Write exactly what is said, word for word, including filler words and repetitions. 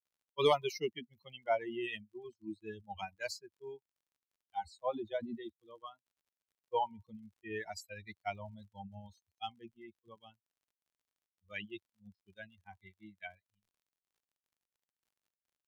خداوند شکرت میکنیم برای امروز، روز مقدس تو در سال جدید ای خداوند. دعا میکنیم که از طریق کلامت با ما سخن بگی ای خداوند و یک نور شدن حقیقی در این